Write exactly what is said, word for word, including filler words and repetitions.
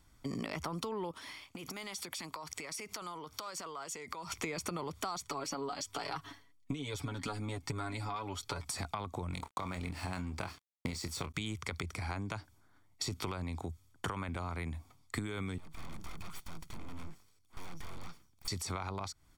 että on tullut niitä menestyksen kohtia, sitten on ollut toisenlaisia kohtia, sitten on ollut taas toisenlaista. Ja... Niin, jos mä nyt lähden miettimään ihan alusta, että se alku on niin kuin kamelin häntä, niin sitten se on pitkä, pitkä häntä. Sitten tulee niin kuin dromedaarin kyömy. Sitten se vähän laskee.